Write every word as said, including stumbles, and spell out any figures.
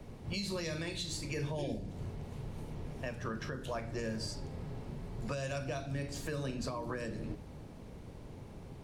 Usually I'm anxious to get home after a trip like this, but I've got mixed feelings already.